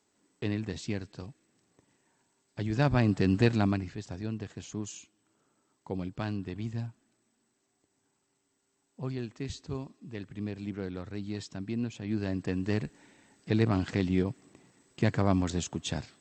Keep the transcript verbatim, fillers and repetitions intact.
en el desierto, ayudaba a entender la manifestación de Jesús como el pan de vida. Hoy el texto del primer libro de los Reyes también nos ayuda a entender el Evangelio que acabamos de escuchar.